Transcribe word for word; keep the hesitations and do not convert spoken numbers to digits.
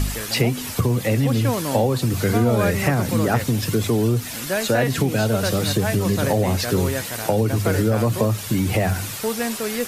take på anime. Og som du kan høre her i aftenens episode, så er de to værter altså også blevet lidt overrasket. Og du kan høre hvorfor lige her.